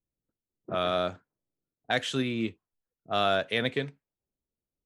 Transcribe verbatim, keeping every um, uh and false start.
Uh, actually, uh, Anakin.